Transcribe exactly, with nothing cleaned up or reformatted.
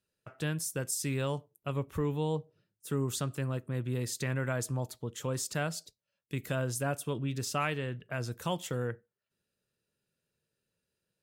acceptance, that seal of approval through something like maybe a standardized multiple choice test, because that's what we decided as a culture